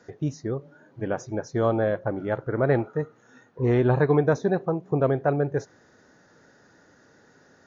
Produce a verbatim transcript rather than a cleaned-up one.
beneficio de la asignación eh, familiar permanente. Eh, las recomendaciones fundamentalmente